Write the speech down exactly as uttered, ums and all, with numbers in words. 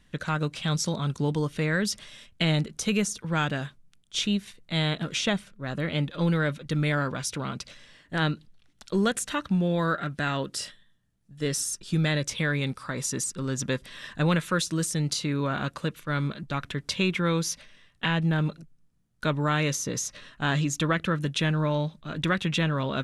Chicago Council on Global Affairs, and Tigist Rada, chief and, uh, chef rather, and owner of Demera Restaurant. Um, let's talk more about this humanitarian crisis, Elizabeth. I want to first listen to uh, a clip from Doctor Tedros Adhanom Ghebreyesus. Uh, he's director of the general uh, director general of